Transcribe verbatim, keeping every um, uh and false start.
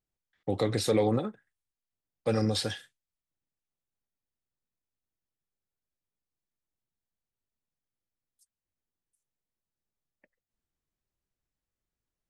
O creo que solo una. Bueno, no sé.